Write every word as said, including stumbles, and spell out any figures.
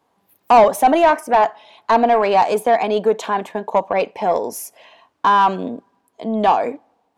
Oh, somebody asked about amenorrhea. Is there any good time to incorporate pills? Um, no.